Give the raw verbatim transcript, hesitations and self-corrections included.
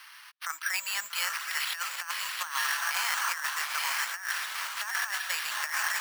From premium gifts to show-stopping flowers and irresistible desserts, Star High saving thirty percent